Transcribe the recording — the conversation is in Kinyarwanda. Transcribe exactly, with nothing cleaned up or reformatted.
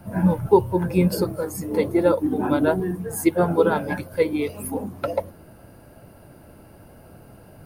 ni ubwoko bw'inzoka zitagira ubumara ziba muri Amerika y'Epfo